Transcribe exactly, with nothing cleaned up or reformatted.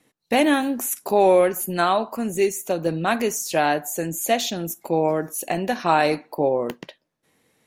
Penang's courts now consist of the Magistrates and Sessions Courts and the High Court.